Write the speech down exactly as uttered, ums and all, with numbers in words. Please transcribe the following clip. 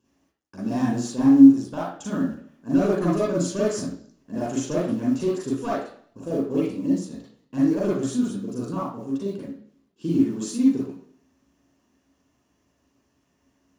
A man is standing with his back turned. Another comes up and strikes him, and after striking him takes to flight, without waiting an instant, and the other pursues him but does not overtake him. He who received the